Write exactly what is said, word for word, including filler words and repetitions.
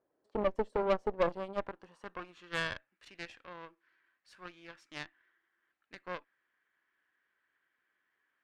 s tím nechceš souhlasit veřejně, protože se bojíš, že přijdeš o svoji jasně jako